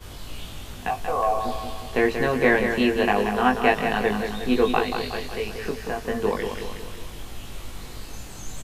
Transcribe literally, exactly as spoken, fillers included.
After all, there's no guarantee that I will not get another mosquito bite if I stay cooped up indoors.